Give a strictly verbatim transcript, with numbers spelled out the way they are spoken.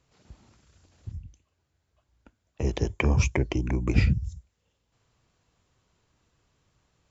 это то что ты любишь